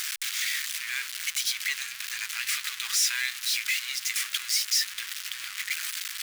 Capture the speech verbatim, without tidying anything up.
Le est équipé d'un appareil photo dorsal qui utilise des photosites de, de large.